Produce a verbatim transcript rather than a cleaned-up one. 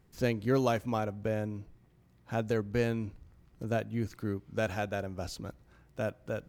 think your life might have been had there been that youth group that had that investment, that that